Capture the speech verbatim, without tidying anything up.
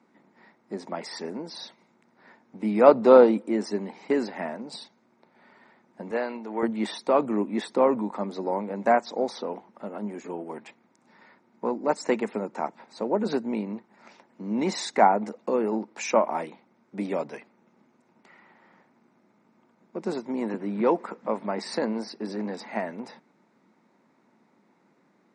is my sins. Biyadai is in his hands. And then the word yistagru, yistargu comes along, and that's also an unusual word. Well, let's take it from the top. So what does it mean? Niskad oil psha'ai biyadai. What does it mean that the yoke of my sins is in his hand?